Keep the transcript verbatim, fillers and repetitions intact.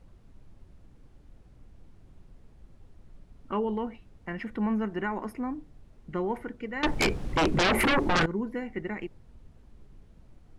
اه والله انا شفت منظر دراعه اصلا، ضوافر كده، إيه، إيه، ضوافره مغروزه في دراع ايده.